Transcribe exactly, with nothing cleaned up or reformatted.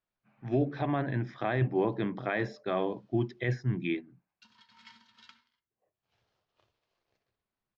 Wo kann man in Freiburg im Breisgau gut essen gehen?